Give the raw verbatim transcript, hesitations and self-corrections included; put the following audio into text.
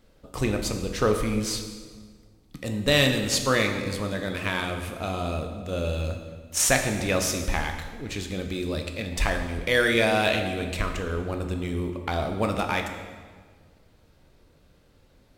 clean up some of the trophies. And then in the spring is when they're going to have uh, the second D L C pack, which is going to be like an entire new area, and you encounter one of the new, uh, one of the icons.